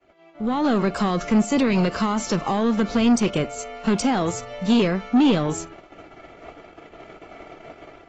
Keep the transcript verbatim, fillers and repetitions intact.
Wallow recalled considering the cost of all of the plane tickets, hotels, gear, meals.